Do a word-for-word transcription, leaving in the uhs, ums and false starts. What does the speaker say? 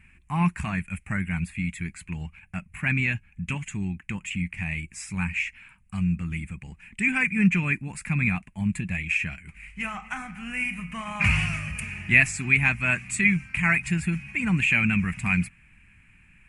archive of programmes for you to explore at premier.org.uk slash unbelievable. Do hope you enjoy what's coming up on today's show. You're unbelievable. Yes, we have uh, two characters who have been on the show a number of times